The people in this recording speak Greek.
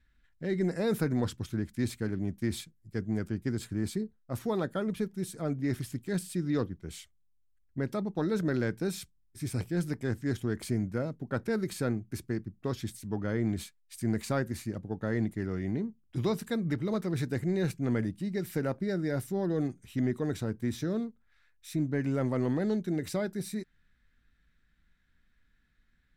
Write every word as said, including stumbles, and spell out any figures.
Έγινε ένθερμος υποστηρικτής και ερευνητής για την ιατρική της χρήση, αφού ανακάλυψε τις αντιεθιστικές της ιδιότητες. Μετά από πολλές μελέτες στις αρχές δεκαετίας του εξήντα που κατέδειξαν τις επιπτώσεις της μπογκαΐνης στην εξάρτηση από κοκαίνη και ηρωίνη, του δόθηκαν διπλώματα ευρεσιτεχνίας στην Αμερική για τη θεραπεία διαφόρων χημικών εξαρτήσεων, συμπεριλαμβανομένων την εξάρτηση